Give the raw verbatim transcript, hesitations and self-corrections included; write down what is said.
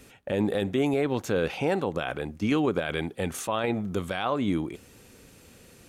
And and being able to handle that and deal with that and, and find the value